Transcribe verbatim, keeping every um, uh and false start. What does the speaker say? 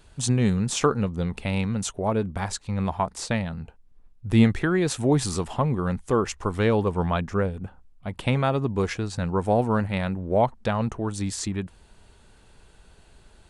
Towards noon, certain of them came and squatted basking in the hot sand. The imperious voices of hunger and thirst prevailed over my dread. I came out of the bushes and, revolver in hand, walked down towards these seated.